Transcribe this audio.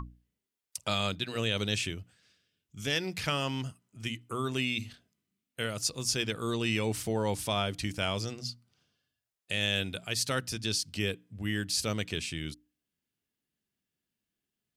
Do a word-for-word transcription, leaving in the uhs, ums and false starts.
Uh, didn't really have an issue. Then come the early, let's, let's say the early oh four, oh five, two thousands, and I start to just get weird stomach issues.